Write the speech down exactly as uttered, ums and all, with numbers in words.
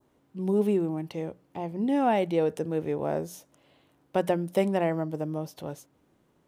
movie we went to. I have no idea what the movie was, but the thing that I remember the most was